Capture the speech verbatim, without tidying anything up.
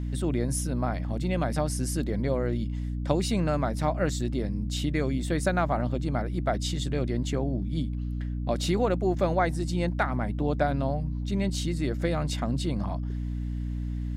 指数连四卖，今天买超 十四点六二亿，投信呢买超 二十点七六亿，所以三大法人合计买了 一百七十六点九五亿。哦，期货的部分外资今天大买多单哦，今天期指也非常强劲哈、哦。